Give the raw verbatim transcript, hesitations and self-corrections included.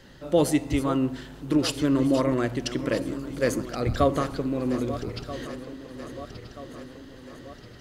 pozitivan, društveno, moralno-etički predznak, ali kao takav moramo da ga uključimo.